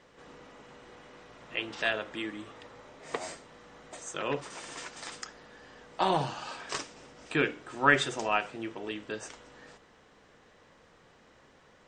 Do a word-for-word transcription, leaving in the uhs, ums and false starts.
Ain't that a beauty? So, oh, good gracious alive, can you believe this?